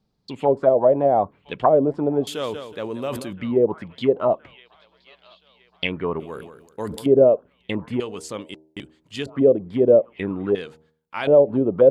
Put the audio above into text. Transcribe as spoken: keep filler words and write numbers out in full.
Some folks out right now that probably listen to this show that would love to be able to get up and go to work, or get up and deal with some issue. Just be able to get up and live. I don't do the best